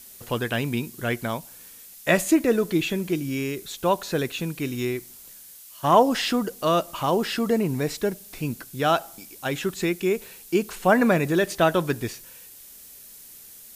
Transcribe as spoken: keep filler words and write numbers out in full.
for the time being right now, asset allocation के लिए, stock selection के लिए, how should how should an investor think, या I should say कि एक fund manager, let's start of with this,